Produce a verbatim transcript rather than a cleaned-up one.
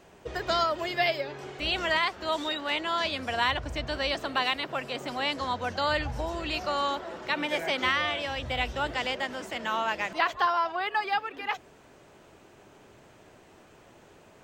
Está todo muy bello. Sí, en verdad estuvo muy bueno y en verdad los conciertos de ellos son bacanes porque se mueven como por todo el público, cambian de escenario, interactúan caleta, entonces no, bacán. Ya estaba bueno ya porque era